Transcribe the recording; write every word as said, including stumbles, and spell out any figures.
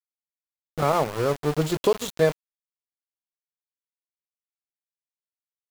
Não, eu, eu de todos os tempos.